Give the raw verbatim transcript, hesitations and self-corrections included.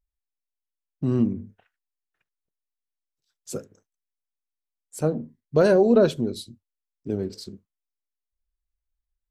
Hmm. Sen, sen bayağı uğraşmıyorsun yemek için.